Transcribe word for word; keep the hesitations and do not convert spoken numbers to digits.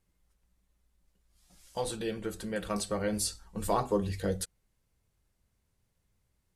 Außerdem dürfte mehr Transparenz und Verantwortlichkeit